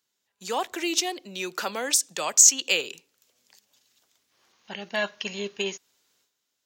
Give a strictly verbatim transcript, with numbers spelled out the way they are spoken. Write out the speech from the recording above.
York Region Newcomers dot C A। और अब आपके लिए पेश